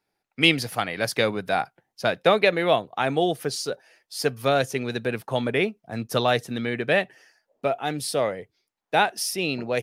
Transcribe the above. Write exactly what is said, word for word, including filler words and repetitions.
Memes are funny. Let's go with that. So don't get me wrong. I'm all for su- subverting with a bit of comedy and to lighten the mood a bit. But I'm sorry. That scene where